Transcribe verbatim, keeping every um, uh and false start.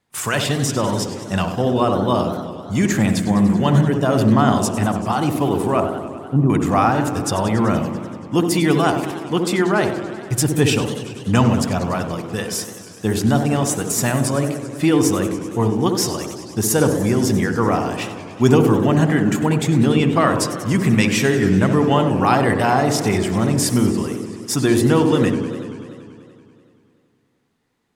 Fresh installs and a whole lot of love, you transformed one hundred thousand miles and a body full of rut into a drive that's all your own. Look to your left. Look to your right. It's official. No one's got a ride like this. There's nothing else that sounds like, feels like, or looks like the set of wheels in your garage. With over one hundred twenty-two million parts, you can make sure your number one ride or die stays running smoothly. So there's no limit